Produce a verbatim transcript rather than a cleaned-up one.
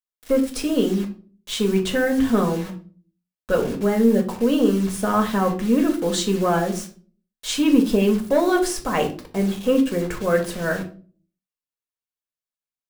Fifteen, she returned home. But when the queen saw how beautiful she was, she became full of spite and hatred towards her.